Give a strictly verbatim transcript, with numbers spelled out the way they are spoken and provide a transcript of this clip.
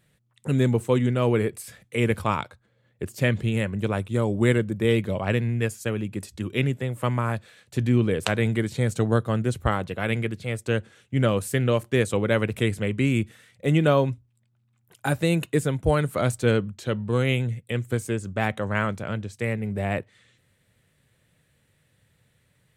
And then before you know it, it's eight o'clock. It's ten p.m. and you're like, yo, where did the day go? I didn't necessarily get to do anything from my to-do list. I didn't get a chance to work on this project. I didn't get a chance to, you know, send off this or whatever the case may be. And, you know, I think it's important for us to to bring emphasis back around to understanding that